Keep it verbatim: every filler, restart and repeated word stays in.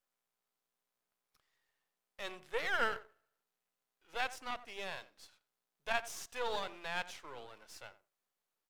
And there, that's not the end. That's still unnatural in a sense.